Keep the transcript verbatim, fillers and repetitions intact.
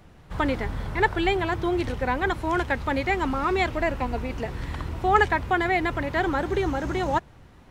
பண்ணிட்டேன். ஏன்னா பிள்ளைங்கள்லாம் தூங்கிட்டு இருக்கிறாங்க. நான் ஃபோனை கட் பண்ணிவிட்டேன். எங்கள் மாமியார் கூட இருக்காங்க வீட்டில். ஃபோனை கட் பண்ணவே என்ன பண்ணிட்டாரு, மறுபடியும் மறுபடியும்